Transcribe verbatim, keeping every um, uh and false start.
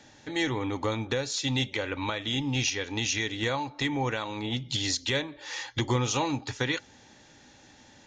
Kamirun, Uganda, Sinigal, Mali, Niger, Nigeria, Timura i d-yezgan deg unẓul n Tefriqt.